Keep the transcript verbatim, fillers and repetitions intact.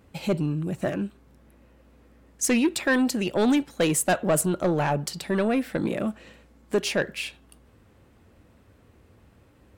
hidden within. So you turned to the only place that wasn't allowed to turn away from you, the church.